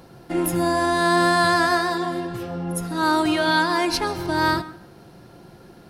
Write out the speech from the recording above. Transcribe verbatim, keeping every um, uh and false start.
在草原上发